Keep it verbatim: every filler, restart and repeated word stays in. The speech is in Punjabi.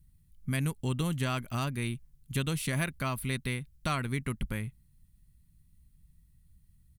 ਮੈਨੂੰ ਉਦੋਂ ਜਾਗ ਆ ਗਈ ਜਦੋਂ ਸ਼ਹਿਰ ਕਾਫ਼ਲੇ ਤੇ ਧਾੜਵੀ ਟੁੱਟ ਪਏ.